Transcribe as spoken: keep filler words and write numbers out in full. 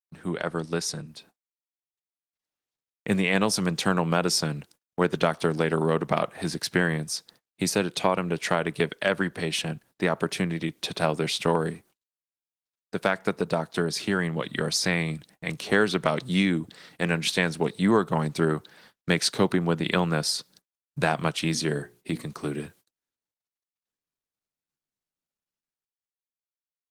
who ever listened. In the Annals of Internal Medicine, where the doctor later wrote about his experience, he said it taught him to try to give every patient the opportunity to tell their story. The fact that the doctor is hearing what you are saying and cares about you and understands what you are going through makes coping with the illness that much easier, he concluded.